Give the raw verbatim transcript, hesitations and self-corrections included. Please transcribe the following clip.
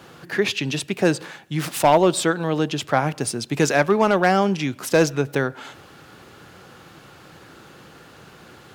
Christian just because you've followed certain religious practices, because everyone around you says that they're